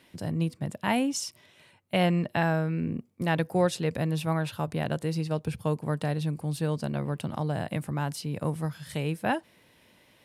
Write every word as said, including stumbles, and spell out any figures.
en niet met ijs. En um, nou, de koortslip en de zwangerschap, ja, dat is iets wat besproken wordt tijdens een consult. En daar wordt dan alle informatie over gegeven.